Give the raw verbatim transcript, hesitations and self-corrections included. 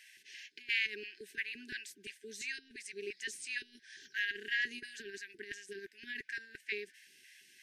Eh, oferim doncs, difusió, visibilització a les ràdios, a les empreses de la comarca, fer